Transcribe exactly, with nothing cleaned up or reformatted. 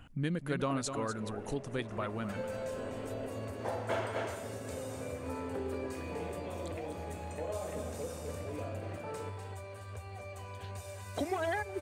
Mimic Adonis gardens were cultivated by women. Como é?